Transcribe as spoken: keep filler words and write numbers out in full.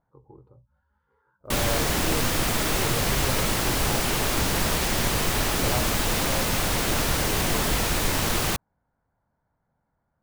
какую-то.